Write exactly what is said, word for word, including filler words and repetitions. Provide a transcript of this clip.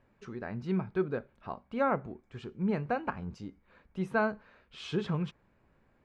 属于打印机嘛，对不对？好，第二步就是面单打印机。第三，十乘